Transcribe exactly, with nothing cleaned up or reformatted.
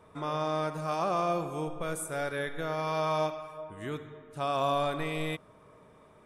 माधावुपसर्गा व्युत्थाने